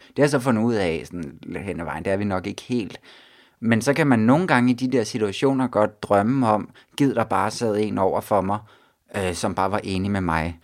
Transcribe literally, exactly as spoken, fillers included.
Det har jeg så fundet ud af sådan, hen ad vejen, det er vi nok ikke helt. Men så kan man nogle gange i de der situationer godt drømme om, gid der bare sad en over for mig, øh, som bare var enig med mig.